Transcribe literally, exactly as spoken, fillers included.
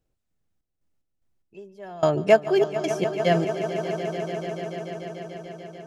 じゃあ、逆にですよ。じゃあ